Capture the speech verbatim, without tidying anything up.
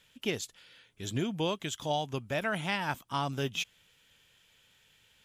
His new book is called The Better Half on the